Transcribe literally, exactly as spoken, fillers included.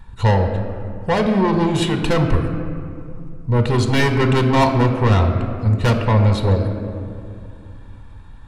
called, "Why do you lose your temper?" But his neighbor did not look round and kept on his way.